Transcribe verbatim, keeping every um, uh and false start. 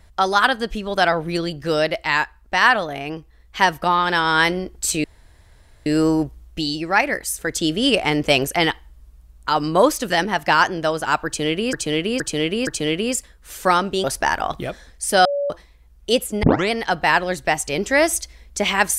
A lot of the people that are really good at battling have gone on to, to be writers for T V and things. And uh, most of them have gotten those opportunities, opportunities, opportunities, opportunities from being post battle. Yep. So it's not in a battler's best interest to have